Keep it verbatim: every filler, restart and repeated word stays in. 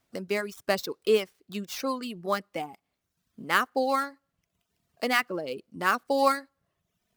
and very special if you truly want that. Not for an accolade, not for